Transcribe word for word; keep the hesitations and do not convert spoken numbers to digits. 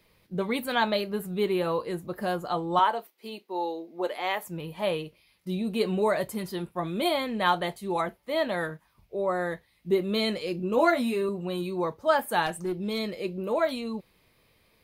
The reason I made this video is because a lot of people would ask me, hey, do you get more attention from men now that you are thinner? Or did men ignore you when you were plus size? Did men ignore you